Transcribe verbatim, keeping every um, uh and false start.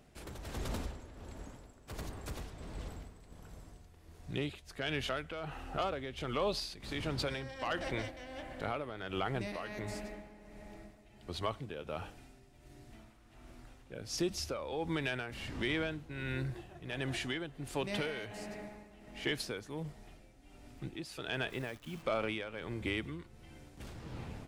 Nichts, keine Schalter. Ja, da geht schon los. Ich sehe schon seinen Balken. Der hat aber einen langen Balken. Was macht denn der da? Der sitzt da oben in einer schwebenden, in einem schwebenden Fauteuil, Chefsessel, und ist von einer Energiebarriere umgeben.